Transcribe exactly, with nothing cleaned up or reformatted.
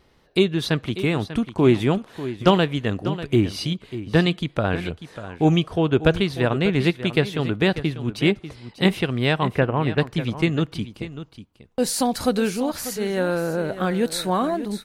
et de s'impliquer en toute cohésion dans la vie d'un groupe et ici d'un équipage. Au micro de Patrice Vernet, les explications de Béatrice Boutier, infirmière encadrant les activités nautiques. Le centre de jour, c'est euh, un lieu de soins, donc